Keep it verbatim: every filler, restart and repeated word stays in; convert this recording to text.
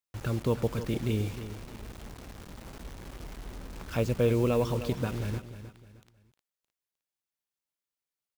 ทำตัวปกติดีใครจะไปรู้แล้วว่าเขาคิดแบบนั้น